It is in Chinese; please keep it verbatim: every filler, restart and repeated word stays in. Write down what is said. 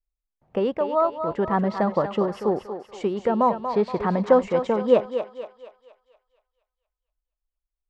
给一个窝补助他们生活住宿，许一个梦支持他们就学就业。